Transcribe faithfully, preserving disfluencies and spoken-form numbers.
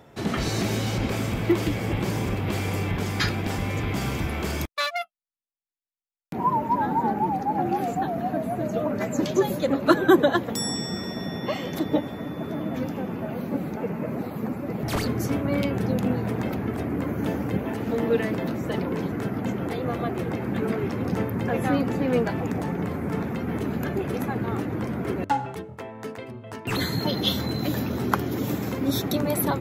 ちっちゃいけど。いちメートルこんぐらいの下に今まで水面が。はい。にひきめさん。